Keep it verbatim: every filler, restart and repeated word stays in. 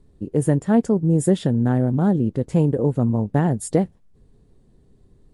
is entitled Musician Naira Marley detained over Mohbad's death.